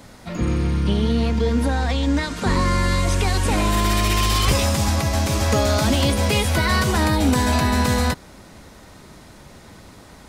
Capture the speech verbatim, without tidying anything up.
Ibun zoe nafas kau cek ponis di samai ma